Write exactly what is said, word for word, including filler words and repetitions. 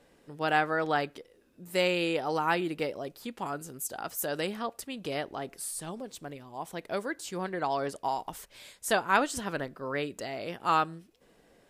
whatever, like, they allow you to get, like, coupons and stuff. So they helped me get, like, so much money off, like, over two hundred dollars off. So I was just having a great day. Um,